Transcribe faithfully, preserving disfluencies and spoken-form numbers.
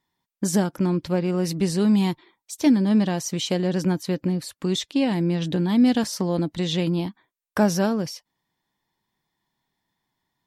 За окном творилось безумие, стены номера освещали разноцветные вспышки, а между нами росло напряжение. Казалось,